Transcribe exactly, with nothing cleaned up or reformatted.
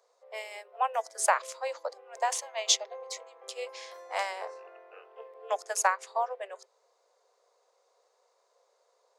ما نقطه ضعف های خودمون رو دست و انشالله میتونیم که نقطه ضعف ها رو به نقطه